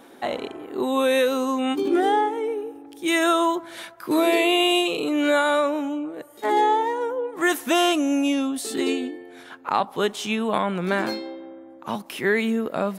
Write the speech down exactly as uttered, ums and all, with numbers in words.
I will make you queen of everything you see. I'll put you on the map, I'll cure you of